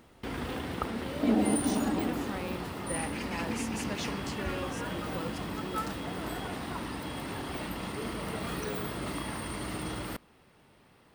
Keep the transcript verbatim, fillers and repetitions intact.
image in a frame that has special materials enclosed within it.